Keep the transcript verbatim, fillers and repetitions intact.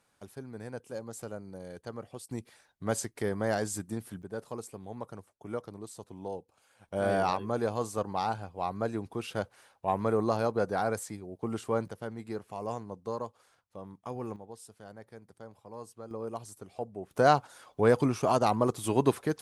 الفيلم من هنا تلاقي مثلا آه، تامر حسني ماسك آه، مي عز الدين في البداية خالص لما هم كانوا في الكلية وكانوا لسه طلاب. آه، ايوه ايوه. عمال يهزر معاها وعمال ينكشها وعمال يقول لها يا ابيض يا عرسي، وكل شوية انت فاهم يجي يرفع لها النضارة. فاول لما بص في عينيها كده انت فاهم خلاص بقى اللي هو إيه لحظة الحب وبتاع. وهي كل شوية قاعدة عمالة تزغده في كتفه.